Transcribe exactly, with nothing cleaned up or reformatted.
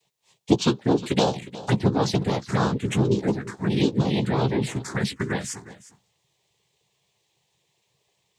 It's a good today, but there wasn't that time to do over twenty-eight million dollars for Chris Progressive.